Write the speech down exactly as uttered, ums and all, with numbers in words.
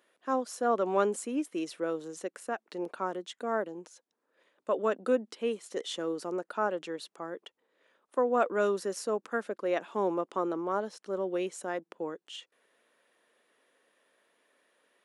How seldom one sees these roses except in cottage gardens. But what good taste it shows on the cottager's part, for what rose is so perfectly at home upon the modest little wayside porch?